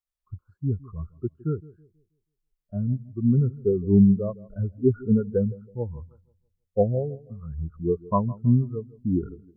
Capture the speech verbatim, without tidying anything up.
could see across the church, and the minister loomed up as if in a dense fog. All eyes were fountains of tears.